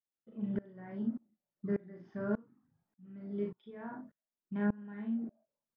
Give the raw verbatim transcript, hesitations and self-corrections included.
In the line, the reserve militia, never mind